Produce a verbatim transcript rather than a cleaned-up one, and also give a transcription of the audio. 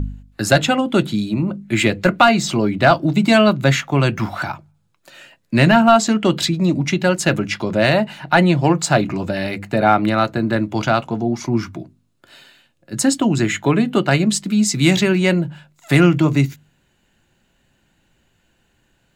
Začalo to tím, že trpajs Lojda uviděl ve škole ducha. Nenahlásil to třídní učitelce Vlčkové ani Holcajtlové, která měla ten den pořádkovou službu. Cestou ze školy to tajemství svěřil jen Fildovi